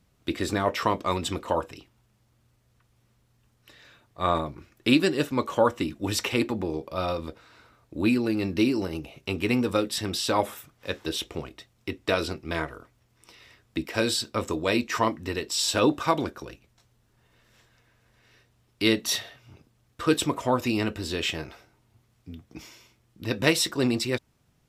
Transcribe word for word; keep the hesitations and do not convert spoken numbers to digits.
because now Trump owns McCarthy. Um, even if McCarthy was capable of wheeling and dealing and getting the votes himself at this point, it doesn't matter. Because of the way Trump did it so publicly, it puts McCarthy in a position that basically means he has